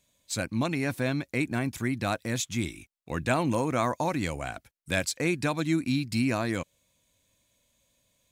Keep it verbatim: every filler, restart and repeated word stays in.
It's at money f m eight nine three dot s g or download our audio app. That's A W E D I O.